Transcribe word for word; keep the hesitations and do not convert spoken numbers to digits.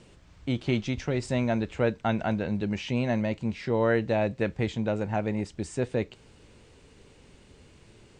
E K G tracing on the, tread, on, on, the, on the machine and making sure that the patient doesn't have any specific